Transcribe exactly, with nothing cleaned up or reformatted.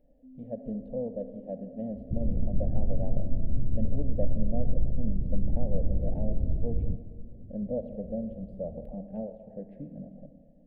He had been told that he had advanced money on behalf of Alice, in order that he might obtain some power over Alice's fortune, and thus revenge himself upon Alice for her treatment of him.